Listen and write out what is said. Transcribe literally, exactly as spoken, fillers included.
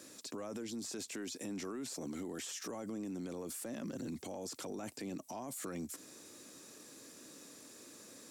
brothers and sisters in Jerusalem who are struggling in the middle of famine, and Paul's collecting an offering